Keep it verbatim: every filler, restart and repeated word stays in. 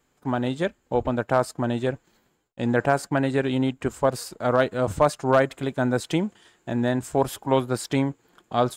manager. Open the task manager. In the task manager, you need to first uh, right uh, first right click on the stream, and then force close the stream. Also